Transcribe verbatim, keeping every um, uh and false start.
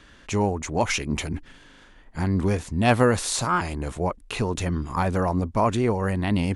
George Washington, and with never a sign of what killed him either on the body or in any